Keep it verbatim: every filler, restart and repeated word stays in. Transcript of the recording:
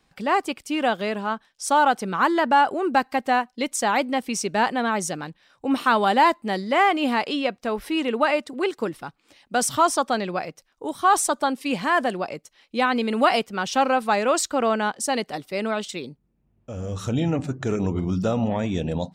أكلات كتيرة غيرها صارت معلبة ومبكتة لتساعدنا في سباقنا مع الزمن ومحاولاتنا اللانهائية بتوفير الوقت والكلفة، بس خاصة الوقت، وخاصة في هذا الوقت، يعني من وقت ما شرف فيروس كورونا سنة ألفين وعشرين. آه خلينا نفكر أنه ببلدان معينة